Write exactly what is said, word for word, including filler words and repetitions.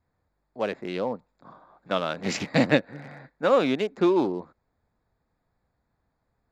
What if you don't? No, no, just kidding. No, you need to.